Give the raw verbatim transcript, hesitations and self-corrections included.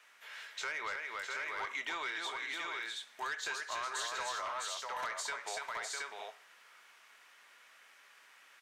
So anyway, anyway, so anyway what you do is, what you do is, where it says on startup, quite simple, quite simple.